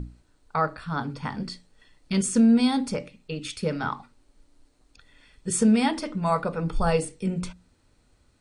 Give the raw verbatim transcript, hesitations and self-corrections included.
our content in semantic H T M L. The semantic markup implies intent